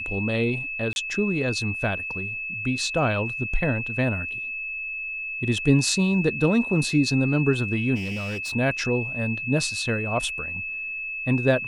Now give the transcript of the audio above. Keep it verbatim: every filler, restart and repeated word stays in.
may, as truly as emphatically, be styled the parent of anarchy. It has been seen that delinquencies in the members of the Union are its natural and necessary offspring, and that